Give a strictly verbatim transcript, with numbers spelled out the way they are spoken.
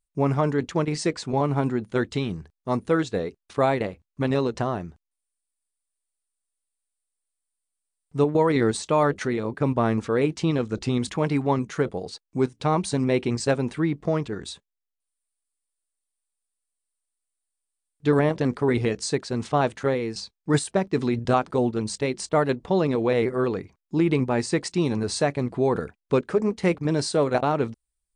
one twenty-six to one thirteen on Thursday, Friday, Manila time. The Warriors' star trio combined for eighteen of the team's twenty-one triples, with Thompson making seven three-pointers. Durant and Curry hit six and five treys, respectively. Golden State started pulling away early, leading by sixteen in the second quarter, but couldn't take Minnesota out of